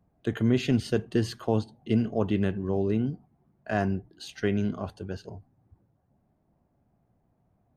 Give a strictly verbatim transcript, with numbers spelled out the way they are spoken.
The Commission said this caused inordinate rolling and straining of the vessel.